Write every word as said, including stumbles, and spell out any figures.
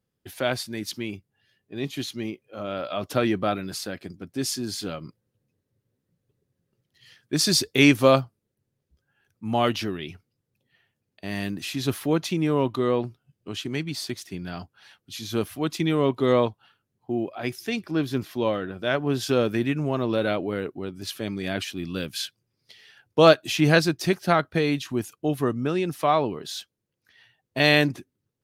it fascinates me and interests me. Uh, I'll tell you about it in a second. But this is um, this is Ava Marjorie, and she's a fourteen-year-old girl. Well, she may be sixteen now, but she's a fourteen-year-old girl who I think lives in Florida. That was uh, they didn't want to let out where where this family actually lives. But she has a TikTok page with over a million followers. And